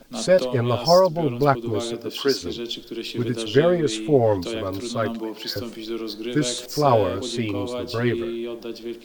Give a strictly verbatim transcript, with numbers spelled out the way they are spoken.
set in the horrible blackness of the prison, with its various forms of unsightliness, this flower seems the braver.